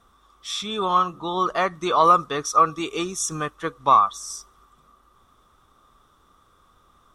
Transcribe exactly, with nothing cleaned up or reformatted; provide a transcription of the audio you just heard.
She won gold at the Olympics on the asymmetric bars.